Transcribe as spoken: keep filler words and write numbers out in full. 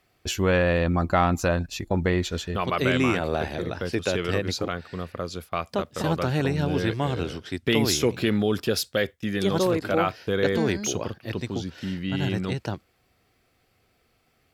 sue mancanze si compensa. No, Mutta ei liian lähellä. Sitä, che dovessero anche una frase fatta. Se antaa heille ihan uusia mahdollisuuksia toimia. Penso che molti aspetti del nostro carattere, soprattutto positivi. Mä näen, että